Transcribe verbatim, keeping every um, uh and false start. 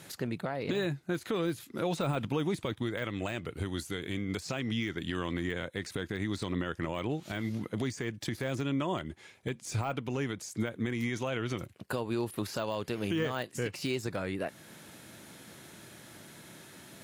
It's going to be great. Yeah, yeah, that's cool. It's also hard to believe. We spoke with Adam Lambert, who was the, in the same year that you were on the uh, X Factor. He was on American Idol, and we said two thousand nine. It's hard to believe it's that many years later, isn't it? God, we all feel so old, don't we? Yeah, Nine, yeah. Six years ago, that